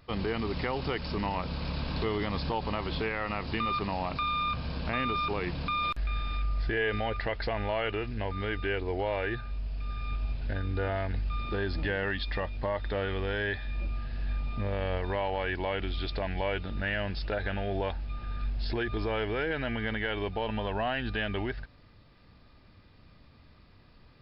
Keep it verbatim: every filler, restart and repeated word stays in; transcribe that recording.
Down to the Caltex tonight, where we're going to stop and have a shower and have dinner tonight, and a sleep. So yeah, my truck's unloaded and I've moved out of the way, and um, there's Gary's truck parked over there. The railway loader's just unloading it now and stacking all the sleepers over there, and then we're going to go to the bottom of the range down to Withcombe.